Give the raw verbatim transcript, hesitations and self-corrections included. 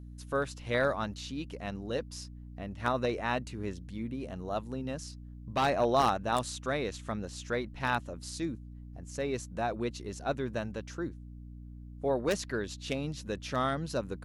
First, hair on cheek and lips, and how they add to his beauty and loveliness. By Allah, thou strayest from the straight path of sooth, and sayest that which is other than the truth. For whiskers change the charms of the